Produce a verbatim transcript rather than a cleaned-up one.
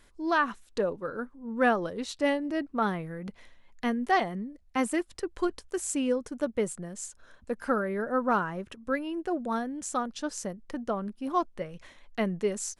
laughed over, relished, and admired, and then, as if to put the seal to the business, the courier arrived, bringing the one Sancho sent to Don Quixote, and this